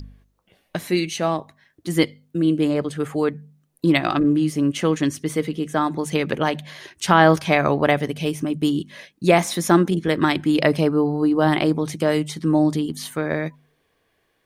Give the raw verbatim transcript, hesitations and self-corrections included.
a food shop? Does it mean being able to afford, you know, I'm using children's specific examples here, but like childcare or whatever the case may be? Yes, for some people it might be, okay, well, we weren't able to go to the Maldives for